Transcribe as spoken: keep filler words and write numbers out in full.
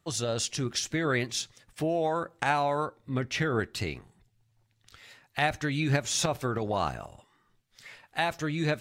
us to experience for our maturity. After you have suffered a while, after you have